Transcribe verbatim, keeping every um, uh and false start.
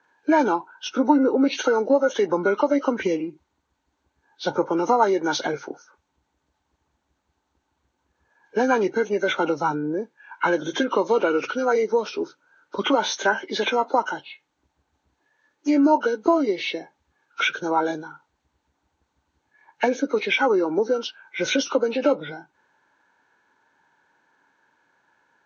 Jano, spróbujmy umyć twoją głowę w tej bąbelkowej kąpieli. Zaproponowała jedna z elfów. Lena niepewnie weszła do wanny, ale gdy tylko woda dotknęła jej włosów, poczuła strach i zaczęła płakać. Nie mogę, boję się, krzyknęła Lena. Elfy pocieszały ją, mówiąc, że wszystko będzie dobrze.